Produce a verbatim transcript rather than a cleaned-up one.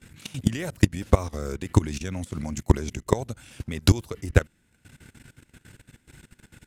Il est attribué par euh, des collégiens, non seulement du collège de Cordes, mais d'autres établissements.